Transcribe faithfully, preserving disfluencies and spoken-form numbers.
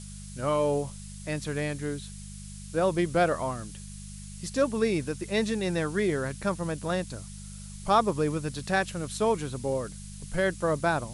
"No," answered Andrews. "They'll be better armed." He still believed that the engine in their rear had come from Atlanta, probably with a detachment of soldiers aboard, prepared for a battle.